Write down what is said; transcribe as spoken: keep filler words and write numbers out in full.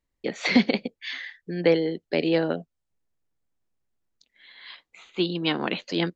del periodo. Sí, mi amor, estoy en